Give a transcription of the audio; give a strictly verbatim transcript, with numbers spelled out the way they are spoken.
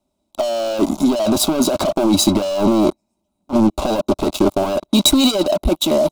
Uh, yeah, this was a couple weeks ago. Let me, let me pull up the picture for it. You tweeted a picture, I